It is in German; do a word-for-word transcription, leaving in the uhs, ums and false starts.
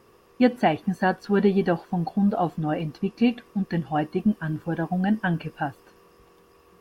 Ihr Zeichensatz wurde jedoch von Grund auf neu entwickelt und den heutigen Anforderungen angepasst.